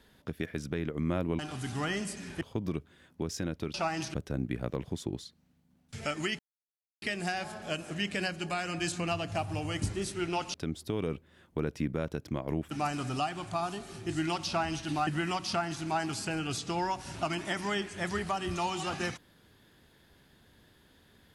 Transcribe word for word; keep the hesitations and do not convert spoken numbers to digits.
في حزبي العمال والخضر والسيناتور بهذا الخصوص. تيم ستورر والتي باتت معروفة